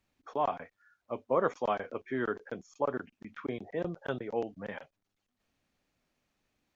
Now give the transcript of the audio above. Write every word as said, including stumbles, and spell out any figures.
reply, a butterfly appeared and fluttered between him and the old man.